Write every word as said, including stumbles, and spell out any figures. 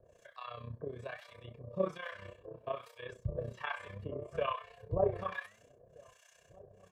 um, who is actually the composer of this fantastic piece. So, like, comment,